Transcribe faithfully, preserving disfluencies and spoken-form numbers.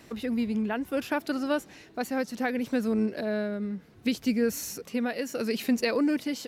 Ob ich irgendwie wegen Landwirtschaft oder sowas, was ja heutzutage nicht mehr so ein ähm, wichtiges Thema ist. Also ich finde es eher unnötig.